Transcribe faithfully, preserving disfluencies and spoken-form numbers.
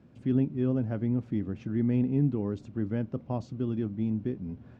feeling ill and having a fever should remain indoors to prevent the possibility of being bitten